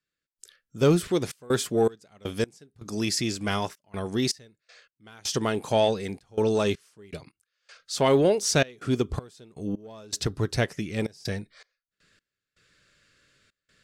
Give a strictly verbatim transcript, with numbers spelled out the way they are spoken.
Those were the first words out of Vincent Puglisi's mouth on a recent mastermind call in Total Life Freedom. So I won't say who the person was to protect the innocent.